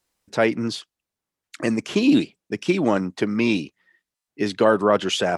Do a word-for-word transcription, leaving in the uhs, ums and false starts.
Titans. And the key, the key one to me is guard Roger Saffold.